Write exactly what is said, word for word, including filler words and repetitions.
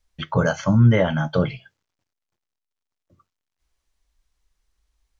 El corazón de Anatolia.